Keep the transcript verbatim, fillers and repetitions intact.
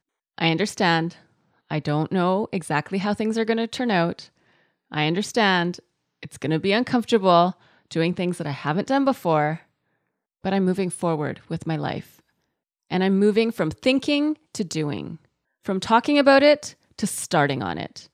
I understand. I don't know exactly how things are going to turn out. I understand. It's going to be uncomfortable doing things that I haven't done before, but I'm moving forward with my life. And I'm moving from thinking to doing, from talking about it to starting on it.